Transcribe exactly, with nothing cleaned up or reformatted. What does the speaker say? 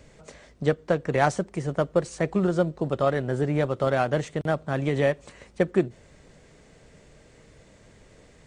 जब तक रियासत की सतह पर सेकुलरिज्म को बतौर नजरिया, बतौर आदर्श के न अपना लिया जाए, जबकि